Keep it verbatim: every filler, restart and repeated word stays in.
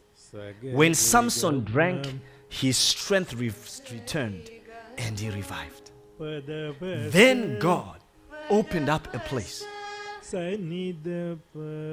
When Samson drank, his strength re returned and he revived. Then God opened up a place